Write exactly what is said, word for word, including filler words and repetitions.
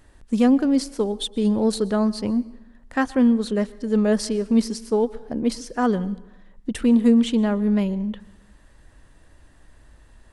The younger Miss Thorpes being also dancing, Catherine was left to the mercy of Missus Thorpe and Missus Allen, between whom she now remained.